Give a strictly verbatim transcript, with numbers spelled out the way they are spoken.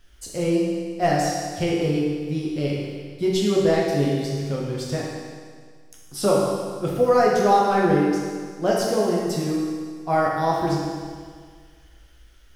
It's A S K A V A. Get you a bag today using the code boost ten. So, before I drop my ratings, let's go into our offers